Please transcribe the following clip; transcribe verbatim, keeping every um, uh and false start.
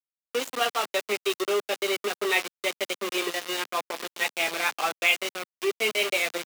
police वालों को definitely grow कर देने इसमें आपको नाइंटी सेट देखने को मिलता है, टॉप परफॉर्मेंस का कैमरा और बैटरी और डिसेंट एंड एवरेज